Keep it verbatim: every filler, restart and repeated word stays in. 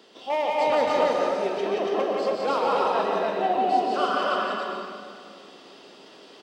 Paul tells us that the Egyptian purpose of God is that in the fullness of time,